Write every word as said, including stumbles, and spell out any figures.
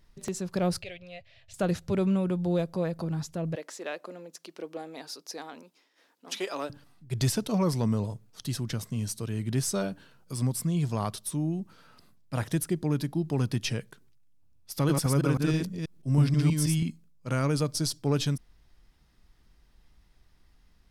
se v královské rodině staly v podobnou dobu, jako, jako nastal Brexit a ekonomické problémy a sociální. No. Počkej, ale kdy se tohle zlomilo v té současné historii? Kdy se z mocných vládců, prakticky politiků, političek, staly celebrity umožňující realizaci společenství